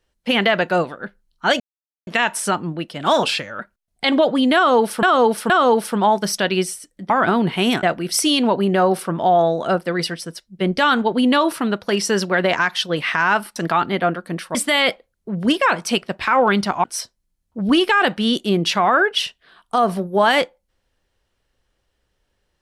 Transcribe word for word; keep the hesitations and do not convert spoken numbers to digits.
pandemic over. I think that's something we can all share. And what we know from, know from, know from all the studies, our own hand that we've seen, what we know from all of the research that's been done, what we know from the places where they actually have and gotten it under control is that we got to take the power into ours. We got to be in charge of what